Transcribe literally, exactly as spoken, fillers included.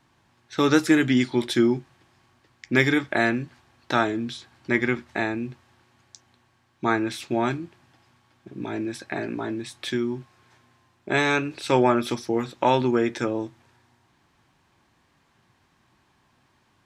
So that's going to be equal to negative n times negative n minus one, minus n minus two, and so on and so forth, all the way till